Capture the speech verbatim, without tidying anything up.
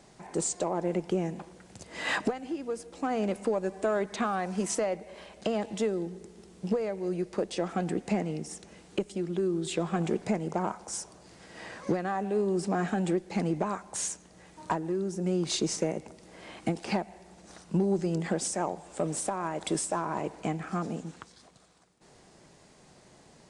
to start it again. When he was playing it for the third time, he said, "Aunt Ju, where will you put your hundred pennies if you lose your hundred penny box?" "When I lose my hundred penny box, I lose me," she said, and kept moving herself from side to side and humming.